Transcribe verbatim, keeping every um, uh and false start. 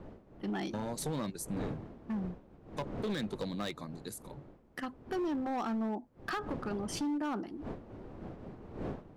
てない。ああ、そうなんですね。うん。カップ麺とかもない感じですか？カップ麺も、あの、韓国の辛ラーメン